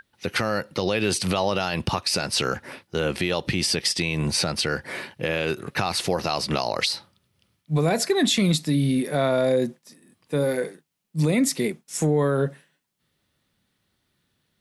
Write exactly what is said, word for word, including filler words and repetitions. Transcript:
the current, the latest Velodyne puck sensor, the V L P sixteen sensor, it costs four thousand dollars. Well, that's going to change the uh, the landscape for